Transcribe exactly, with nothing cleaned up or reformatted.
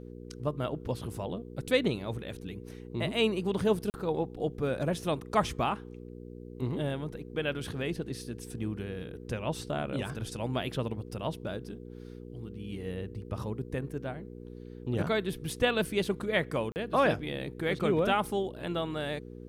wat mij op was gevallen. Uh, twee dingen over de Efteling. Mm-hmm. Uh, Eén, ik wil nog heel veel terugkomen op, op uh, restaurant Kasbah. Mm-hmm. Uh, want ik ben daar dus geweest. Dat is het vernieuwde terras daar. Ja. Of het restaurant. Maar ik zat er op het terras buiten. Onder die, uh, die pagodententen daar. Ja. Dan kan je dus bestellen via zo'n Q R-code. Hè? Dus oh, ja. dan heb je een Q R-code nieuw, op tafel. En dan uh,